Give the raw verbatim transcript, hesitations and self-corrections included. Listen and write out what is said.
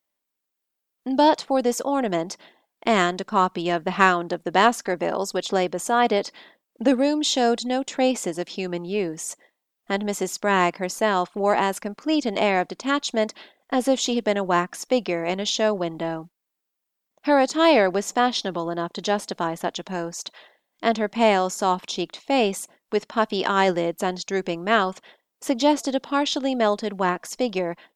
But for this ornament, and a copy of The Hound of the Baskervilles which lay beside it, the room showed no traces of human use, and Missus Spragg herself wore as complete an air of detachment as if she had been a wax figure in a show window. Her attire was fashionable enough to justify such a post, and her pale, soft-cheeked face, with puffy eyelids and drooping mouth, suggested a partially melted wax figure